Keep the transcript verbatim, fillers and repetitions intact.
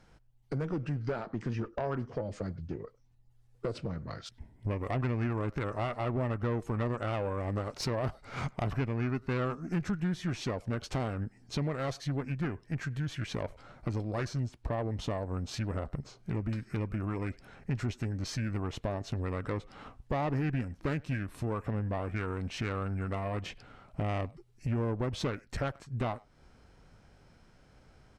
and then go do that because you're already qualified to do it. That's my advice. Love it. I'm going to leave it right there. I, I want to go for another hour on that, so I, I'm going to leave it there. Introduce yourself next time someone asks you what you do. Introduce yourself as a licensed problem solver and see what happens. It'll be it'll be really interesting to see the response and where that goes. Bob Habian, thank you for coming by here and sharing your knowledge. Uh, your website, tech dot